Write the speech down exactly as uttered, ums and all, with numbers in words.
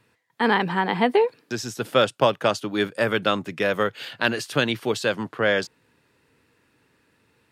And I'm Hannah Heather. This is the first podcast that we've ever done together, and it's twenty-four seven prayers.